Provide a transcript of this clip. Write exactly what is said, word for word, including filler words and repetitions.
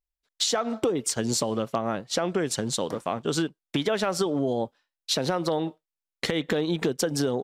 相对成熟的方案，相对成熟的方案就是比较像是我想象中可以跟一个政治人物